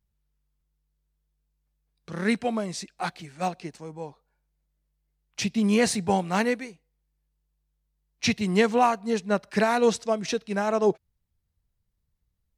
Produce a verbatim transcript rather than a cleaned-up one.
Pripomeň si, aký veľký je tvoj Boh. Či ty nie si Bohom na nebi? Či ty nevládneš nad kráľovstvami všetkých národov?